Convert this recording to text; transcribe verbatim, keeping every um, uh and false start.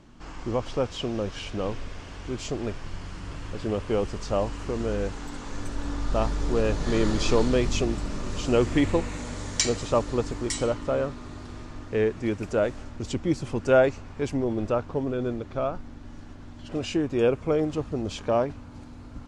We've actually had some nice snow recently, as you might be able to tell from uh, that, where me and my son made some snow people. Notice how politically correct I am. Uh, the other day. It's a beautiful day. Here's my mum and dad coming in in the car. Just going to shoot the airplanes up in the sky.